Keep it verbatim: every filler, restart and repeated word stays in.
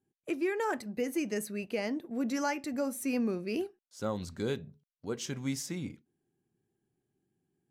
If you're not busy this weekend, would you like to go see a movie? Sounds good. What should we see?